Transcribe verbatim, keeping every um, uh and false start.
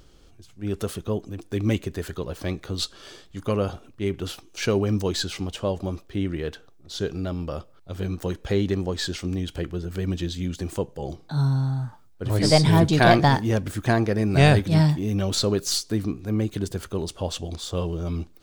It's real difficult. They, they make it difficult, I think, because you've got to be able to show invoices from a twelve-month period, a certain number of invoice, paid invoices from newspapers of images used in football. Uh, but if so you, then how do you get that? Yeah, but if you can't get in there, yeah. You, can, yeah. you know, so it's they they make it as difficult as possible. So um,